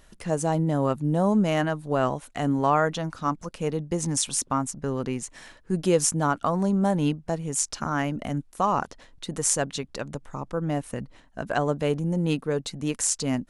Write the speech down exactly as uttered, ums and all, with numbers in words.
because I know of no man of wealth and large and complicated business responsibilities who gives not only money but his time and thought to the subject of the proper method of elevating the Negro to the extent